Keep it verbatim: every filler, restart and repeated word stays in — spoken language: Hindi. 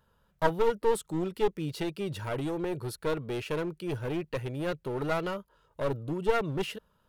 अव्वल तो स्कूल के पीछे की झाड़ियों में घुसकर बेशरम की हरी टहनियाँ तोड़ लाना, और दूजा मिश्र